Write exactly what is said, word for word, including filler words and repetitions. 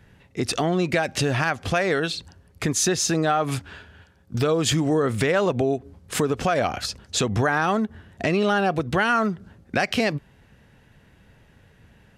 It's only got to have players consisting of those who were available for the playoffs. So Brown, any lineup with Brown, that can't